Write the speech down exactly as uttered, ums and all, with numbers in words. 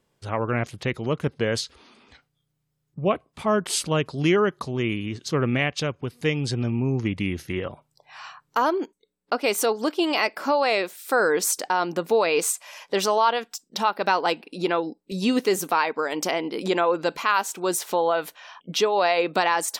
how we're going to have to take a look at this. What parts, like lyrically, sort of match up with things in the movie, do you feel? Um. Okay, so looking at Koei first, um, the voice, there's a lot of t- talk about, like, you know, youth is vibrant and, you know, the past was full of joy, but as